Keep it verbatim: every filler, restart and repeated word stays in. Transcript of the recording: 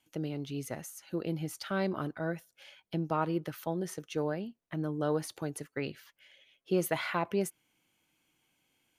the man Jesus, who in his time on earth embodied the fullness of joy and the lowest points of grief. He is the happiest